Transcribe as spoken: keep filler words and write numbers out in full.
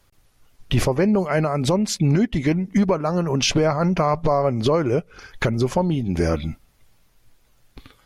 Die Verwendung einer ansonsten nötigen, überlangen und schwer handhabbaren Säule kann so vermieden werden.